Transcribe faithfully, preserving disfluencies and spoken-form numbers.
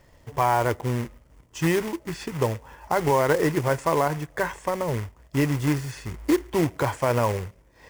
Para com Tiro e Sidom. Agora ele vai falar de Cafarnaum. E ele diz assim: e tu, Cafarnaum,